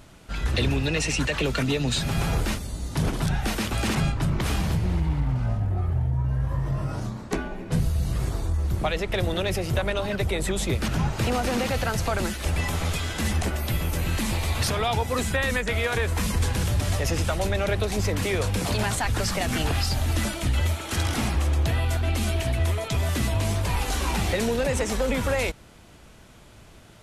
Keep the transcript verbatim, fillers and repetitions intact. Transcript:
El mundo necesita que lo cambiemos. Parece que el mundo necesita menos gente que ensucie. Y más gente que transforme. Eso lo hago por ustedes, mis seguidores. Necesitamos menos retos sin sentido. Y más actos creativos. El mundo necesita un refresh.